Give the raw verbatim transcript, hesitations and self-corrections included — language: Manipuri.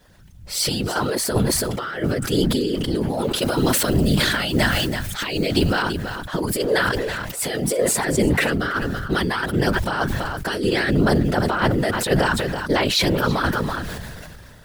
ꯁꯤꯕ ꯑꯃꯁꯨꯡ ꯄꯥꯔꯕꯇꯤꯒꯤ ꯂꯨꯍꯣꯡꯈꯤꯕ ꯃꯐꯝꯅꯤ ꯍꯥꯏꯅ ꯍꯥꯏꯅꯔꯤꯕ ꯍꯧꯖꯤꯛꯅ ꯁꯦꯝꯖꯤꯟ ꯁꯥꯖꯤꯟꯈ꯭ꯔꯕ ꯃꯅꯥꯛ ꯅꯛꯄ ꯀꯜꯌꯥꯟ ꯃꯟꯗꯄ ꯅꯠꯇ꯭ꯔꯒ ꯂꯥꯏꯁꯪ ꯑꯃ